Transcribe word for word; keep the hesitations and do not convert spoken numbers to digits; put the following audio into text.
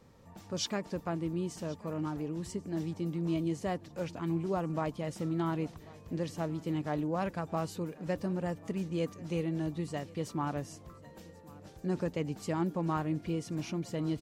Për shkak të pandemisë së koronavirusit, në vitin dy mijë e njëzet është anuluar mbajtja e seminarit, ndërsa vitin e kaluar ka pasur vetëm rreth tridhjetë deri në dyzet pjesëmarrës. Në këtë edicion po marrin pjesë më shumë se